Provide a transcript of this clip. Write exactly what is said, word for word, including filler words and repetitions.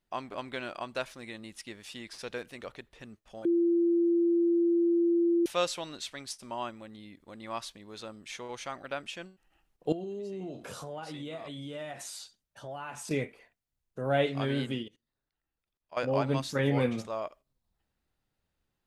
I'm I'm gonna I'm definitely gonna need to give a few because I don't think I could pinpoint. First one that springs to mind when you when you asked me was um Shawshank Redemption. Oh, cla yeah, that? yes, classic, great movie. I, mean, I, I must have watched that